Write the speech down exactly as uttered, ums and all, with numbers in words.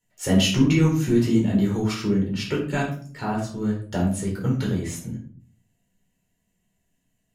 Sein Studium führte ihn an die Hochschulen in Stuttgart, Karlsruhe, Danzig und Dresden.